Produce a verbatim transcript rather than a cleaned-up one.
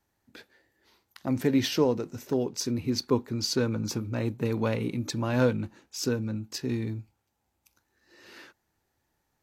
I'm fairly sure that the thoughts in his book and sermons have made their way into my own sermon too.